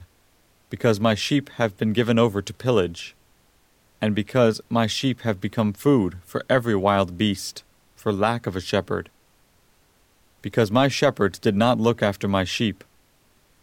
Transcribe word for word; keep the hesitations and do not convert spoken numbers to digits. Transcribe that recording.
because my sheep have been given over to pillage, and because my sheep have become food for every wild beast, for lack of a shepherd. Because my shepherds did not look after my sheep,